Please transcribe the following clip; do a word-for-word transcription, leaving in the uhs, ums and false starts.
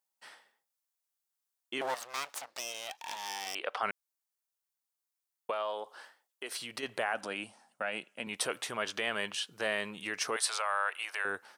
It was meant to be a, a punishment. Well, if you did badly, right, and you took too much damage, then your choices are either